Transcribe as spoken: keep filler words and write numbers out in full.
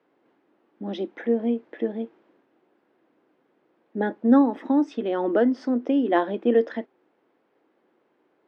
Moi, j'ai pleuré, pleuré. Maintenant, en France, il est en bonne santé, il a arrêté le traitement.